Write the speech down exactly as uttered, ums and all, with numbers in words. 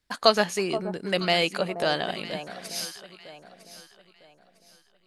Las cosas así de de médicos y toda la vaina.